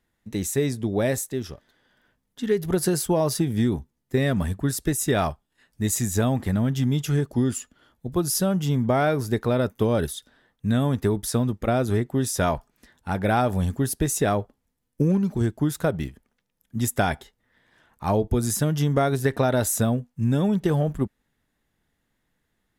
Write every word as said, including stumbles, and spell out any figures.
trinta e seis do S T J. Direito Processual Civil. Tema: recurso especial. Decisão que não admite o recurso. Oposição de embargos declaratórios. Não interrupção do prazo recursal. Agravo em recurso especial. Único recurso cabível. Destaque: a oposição de embargos de declaração não interrompe o